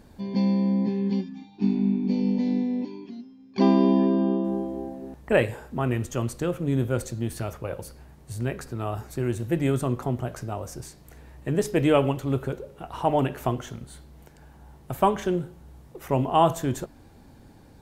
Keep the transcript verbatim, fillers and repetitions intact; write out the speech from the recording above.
G'day, my name's John Steele from the University of New South Wales. This is next in our series of videos on complex analysis. In this video I want to look at harmonic functions. A function from R two to